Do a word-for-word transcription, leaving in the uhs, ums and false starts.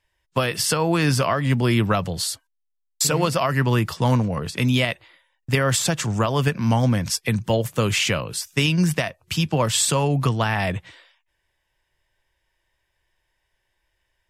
but so is arguably Rebels. So mm-hmm. was arguably Clone Wars. And yet there are such relevant moments in both those shows, things that people are so glad